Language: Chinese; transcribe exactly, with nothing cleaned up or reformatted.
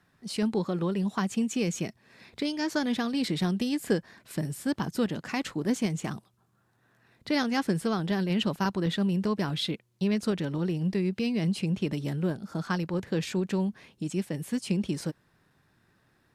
宣布和罗琳划清界限，这应该算得上历史上第一次粉丝把作者开除的现象了。这两家粉丝网站联手发布的声明都表示，因为作者罗琳对于边缘群体的言论和哈利波特书中以及粉丝群体所